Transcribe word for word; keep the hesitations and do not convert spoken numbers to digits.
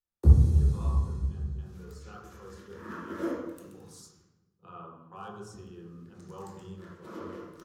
give up and, and, and the sacrifice of people's um, privacy and, and well-being of the